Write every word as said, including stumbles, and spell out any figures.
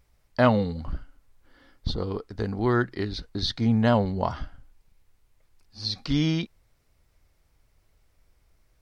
elm. So the word is zginelwa. Zgi